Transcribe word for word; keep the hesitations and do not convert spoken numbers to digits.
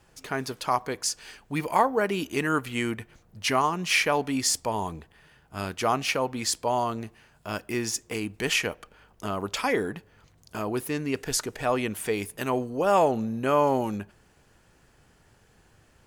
kinds of topics, we've already interviewed John Shelby Spong. Uh, John Shelby Spong uh, is a bishop, uh, retired uh, within the Episcopalian faith, and a well-known